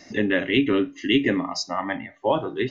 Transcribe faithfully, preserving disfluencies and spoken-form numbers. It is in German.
In der Regel Pflegemaßnahmen erforderlich.